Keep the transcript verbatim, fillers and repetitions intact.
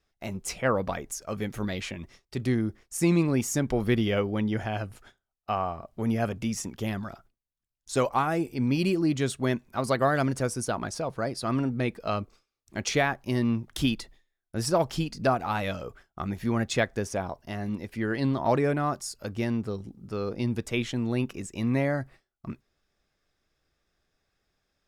and terabytes of information to do seemingly simple video when you have uh, when you have a decent camera. So I immediately just went, I was like, all right, I'm going to test this out myself, right? So I'm going to make a, a chat in Keat. This is all Keat dot i o um, if you want to check this out. And if you're in the Audionauts, again, the, the invitation link is in there.